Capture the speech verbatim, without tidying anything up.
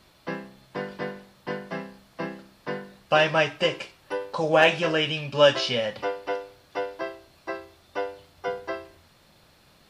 by my thick, coagulating bloodshed.